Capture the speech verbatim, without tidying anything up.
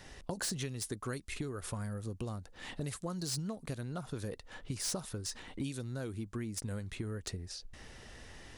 Oxygen is the great purifier of the blood, and if one does not get enough of it, he suffers, even though he breathes no impurities.